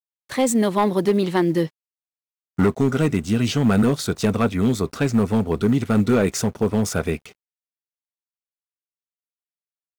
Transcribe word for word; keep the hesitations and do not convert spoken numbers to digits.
treize novembre deux mille vingt-deux. Le congrès des dirigeants Manor se tiendra du onze au treize novembre deux mille vingt-deux à Aix-en-Provence avec